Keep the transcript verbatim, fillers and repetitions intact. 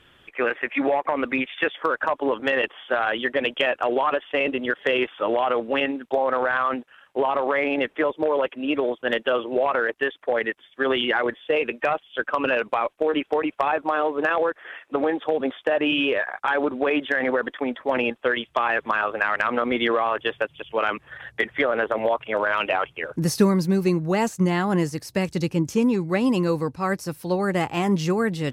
Because if you walk on the beach just for a couple of minutes, uh, you're going to get a lot of sand in your face, a lot of wind blowing around, a lot of rain. It feels more like needles than it does water at this point. It's really, I would say, the gusts are coming at about forty, forty-five miles an hour. The wind's holding steady. I would wager anywhere between twenty and thirty-five miles an hour. Now, I'm no meteorologist. That's just what I've been feeling as I'm walking around out here. The storm's moving west now and is expected to continue raining over parts of Florida and Georgia.